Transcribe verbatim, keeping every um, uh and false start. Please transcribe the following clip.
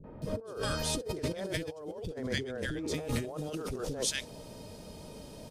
First, take advantage of our multi-payment guarantee at one hundred percent.